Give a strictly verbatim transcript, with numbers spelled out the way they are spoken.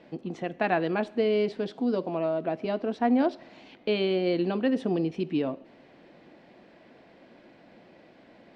insertar, además de su escudo, como lo, lo hacía otros años, eh, el nombre de su municipio.